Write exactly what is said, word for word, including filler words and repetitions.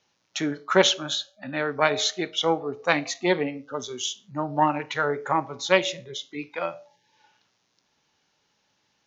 to Christmas, and everybody skips over Thanksgiving because there's no monetary compensation to speak of.